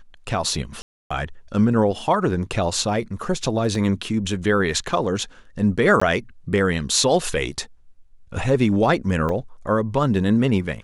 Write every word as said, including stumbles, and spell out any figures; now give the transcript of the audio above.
calcium fluoride, a mineral harder than calcite and crystallizing in cubes of various colors, and barite, barium sulfate, a heavy white mineral, are abundant in many veins.